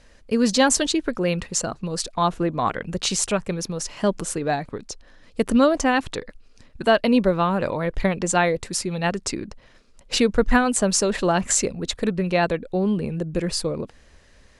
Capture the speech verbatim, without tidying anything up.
It was just when she proclaimed herself most awfully modern that she struck him as most helplessly backwards. Yet the moment after, without any bravado or apparent desire to assume an attitude, she would propound some social axiom which could have been gathered only in the bitter soil of